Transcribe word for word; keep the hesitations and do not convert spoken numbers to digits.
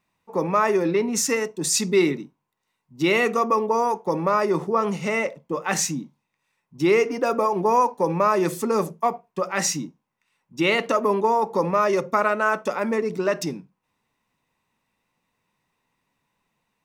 ko maayo Lenise to Siberi, jeegoɓo ngo ko maayo Huanghe to Asie, jeeɗiɗoɓo ngo ko maayo Fleuve Ob to Asie, jeetoɓo ngo ko maayo Parana to Amérique latine.